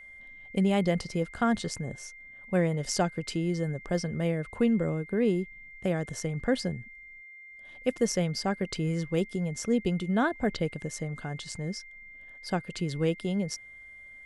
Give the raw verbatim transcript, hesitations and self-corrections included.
in the identity of consciousness, wherein if Socrates and the present mayor of Queenborough agree, they are the same person. If the same Socrates, waking and sleeping, do not partake of the same consciousness, Socrates waking and